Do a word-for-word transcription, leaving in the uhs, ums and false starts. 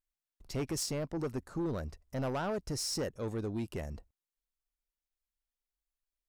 Take a sample of the coolant and allow it to sit over the weekend.